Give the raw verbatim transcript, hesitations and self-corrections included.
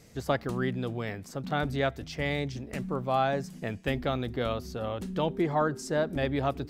just like a reed in the wind. Sometimes you have to change and improvise and think on the go. So don't be hard set. Maybe you'll have to